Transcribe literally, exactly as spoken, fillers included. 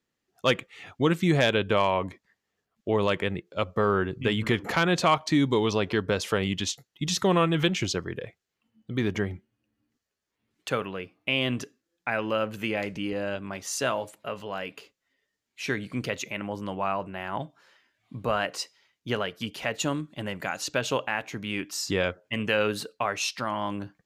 Like, what if you had a dog or like an, a bird that you could kind of talk to, but was like your best friend? You just, you just going on adventures every day. It'd be the dream. Totally. And I loved the idea myself of like, sure, you can catch animals in the wild now, but you like, you catch them and they've got special attributes. Yeah. And those are strong